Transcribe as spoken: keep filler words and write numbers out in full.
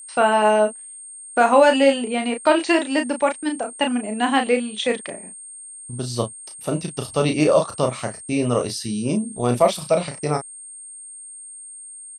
ف فهو لل يعني culture للdepartment أكتر من إنها للشركة يعني. بالظبط. فانت بتختاري ايه اكتر حاجتين رئيسيين، وما ينفعش تختاري حاجتين